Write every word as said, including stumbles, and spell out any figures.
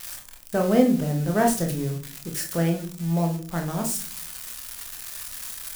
"Go in, then, the rest of you," exclaimed Montparnasse.